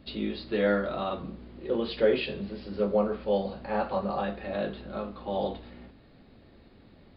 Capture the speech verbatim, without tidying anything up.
to use their um, illustrations. This is a wonderful app on the iPad um, called